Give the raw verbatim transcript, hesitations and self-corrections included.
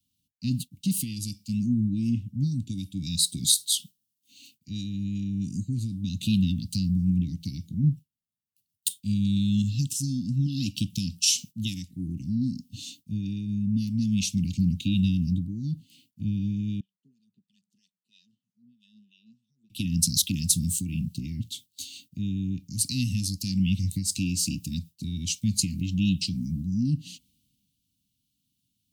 egy kifejezetten új vámkövető eszközt hozott be a kínálatába a Magyar Telekom. Hát ez a Mikey Touch gyerekóra már nem ismeretlen a kínálatból. kilencszázkilencven forintért az ehhez a termékekhez készített speciális díjcsomaggal